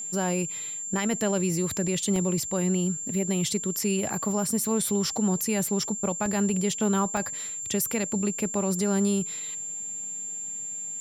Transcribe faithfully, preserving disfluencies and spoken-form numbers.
Aj najmä televíziu, vtedy ešte neboli spojení v jednej inštitúcii, ako vlastne svoju slúžku moci a slúžku propagandy, kdežto naopak v Českej republike po rozdelení